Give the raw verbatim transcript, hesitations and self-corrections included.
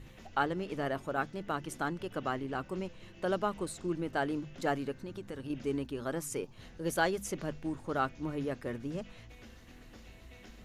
आलमी इदारा खुराक ने पाकिस्तान के कबाली इलाकों में तलबा को स्कूल में तालीम जारी रखने की तरगीब देने की गरज से ग़िज़ाइयत से भरपूर खुराक मुहैया कर दी है।